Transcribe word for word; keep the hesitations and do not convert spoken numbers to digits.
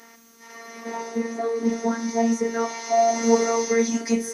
There's only one place in the whole world where you can